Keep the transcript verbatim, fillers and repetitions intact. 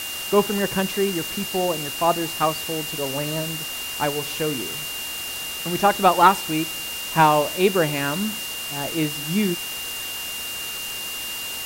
Go from your country, your people, and your father's household to the land I will show you. And we talked about last week how Abraham uh, is used